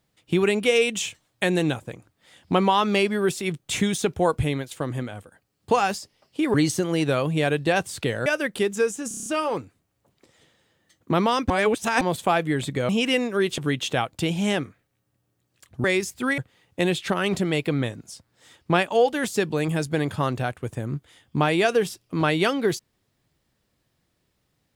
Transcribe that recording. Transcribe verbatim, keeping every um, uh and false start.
He would engage, and then nothing. My mom maybe received two support payments from him ever. Plus, he recently, though, he had a death scare. The other kids as his own. My mom was almost five years ago. He didn't reach reached out to him. Raised three and is trying to make amends. My older sibling has been in contact with him. My other, my younger